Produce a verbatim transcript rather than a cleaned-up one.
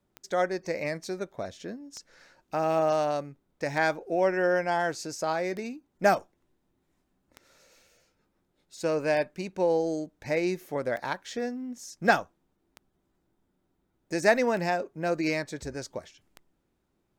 started to answer the questions. Um, to have order in our society? No. So that people pay for their actions? No. Does anyone have, know the answer to this question?